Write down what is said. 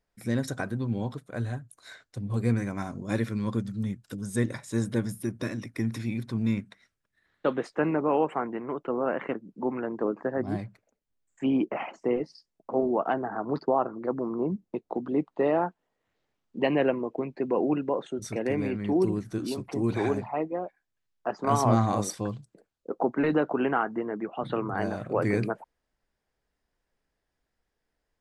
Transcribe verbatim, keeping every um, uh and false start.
تلاقي نفسك عديت بالمواقف قالها. طب ما هو جامد يا جماعه وعارف المواقف دي منين؟ طب ازاي الاحساس ده بالذات ده اللي اتكلمت فيه جبته منين؟ طب استنى بقى، اقف عند النقطة بقى، آخر جملة انت قلتها دي. معاك. في إحساس هو أنا هموت وأعرف جابه منين، الكوبليه بتاع ده. أنا لما كنت بقول بقصد قصد كلامي كلامي طول، طول تقصد يمكن تقول تقول حاجه حاجة أسمعها اسمعها أصفالك. اصفال. الكوبليه ده كلنا عدينا بيه وحصل معانا ده في وقت بجد. ما.